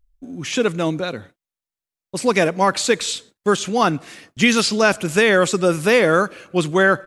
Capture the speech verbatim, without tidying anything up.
should have known better. Let's look at it. Mark six, verse one. Jesus left there, so the there was where